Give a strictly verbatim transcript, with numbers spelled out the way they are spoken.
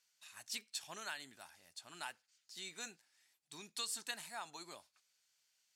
아직 저는 아닙니다. 예, 저는 아직은 눈 떴을 땐 해가 안 보이고요.